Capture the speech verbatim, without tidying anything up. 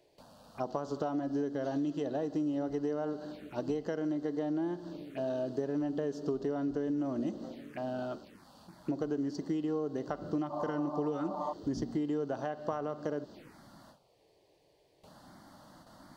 අපහසුතාව මැදද කරන්න කියලා. ඉතින් ඒ වගේ දේවල් අගය කරන එක ගැන දෙරණට ස්තුතිවන්ත වෙන්න ඕනේ. මොකද මියුසික් වීඩියෝ දෙකක් තුනක් කරන්න පුළුවන්. මියුසික් වීඩියෝ දහයක් පහළොවක් කර